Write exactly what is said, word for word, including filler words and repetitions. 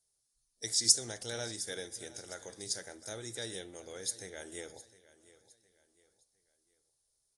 Existe una clara diferencia entre la cornisa cantábrica y el noroeste gallego.